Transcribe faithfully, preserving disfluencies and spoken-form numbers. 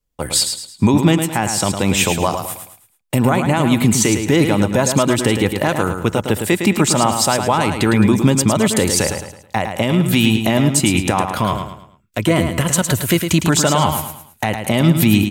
Movement has something she'll love. And right now you can save big on the best Mother's Day gift ever with up to fifty percent off site-wide during Movement's Mother's Day sale at M V M T dot com. Again, that's up to fifty percent off at M V